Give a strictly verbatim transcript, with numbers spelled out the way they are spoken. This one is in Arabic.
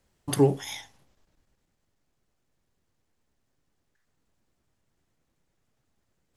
تروح.